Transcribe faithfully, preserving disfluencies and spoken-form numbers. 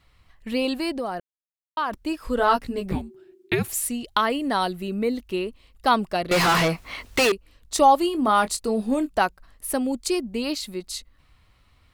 railway ਦੁਆਰਾ ਭਾਰਤੀ ਖ਼ੁਰਾਕ ਨਿਗਮ ਐੱਫ਼ ਸੀ ਆਈ ਨਾਲ ਵੀ ਮਿਲ ਕੇ ਕੰਮ ਕਰ ਰਿਹਾ ਹੈ ਤੇ ਚੌਵੀਂ ਮਾਰਚ ਤੋਂ ਹੁਣ ਤੱਕ ਸਮੁੱਚੇ ਦੇਸ਼ ਵਿੱਚ